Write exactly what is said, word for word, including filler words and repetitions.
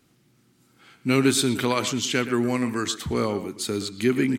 Notice in Colossians chapter one and verse twelve, it says, giving